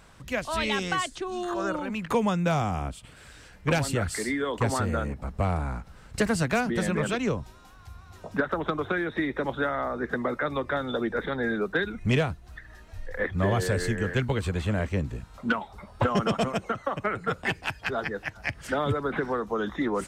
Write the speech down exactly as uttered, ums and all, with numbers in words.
¿Qué haces? Hola, Pachu. Hijo de remil, ¿cómo andás? Gracias. ¿Cómo andás, querido? ¿Cómo andan? Papá. ¿Ya estás acá? Bien, ¿estás en bien. Rosario? Ya estamos en Rosario, sí. Estamos ya desembarcando acá en la habitación en el hotel. Mirá. Este... No vas a decir que hotel porque se te llena de gente. No, no, no, no, no, no. Gracias. No, yo pensé por, por el chivo.